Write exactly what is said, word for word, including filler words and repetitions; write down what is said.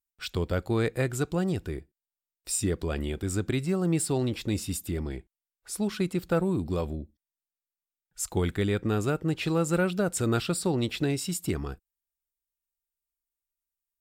Что такое экзопланеты? Все планеты за пределами Солнечной системы. Слушайте вторую главу. Сколько лет назад начала зарождаться наша Солнечная система?